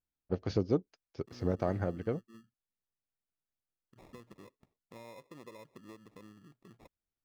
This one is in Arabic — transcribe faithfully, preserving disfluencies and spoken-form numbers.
عارف قصة زد؟ ت- سمعت عنها قبل كده؟ مم. مش فاكر، لا. آه، أصلا ما بلعبش بجد فاهم.